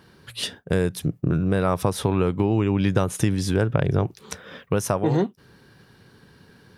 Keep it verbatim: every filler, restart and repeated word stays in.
Euh, tu mets l'emphase sur le logo ou l'identité visuelle, par exemple. Je voulais savoir, mm-hmm.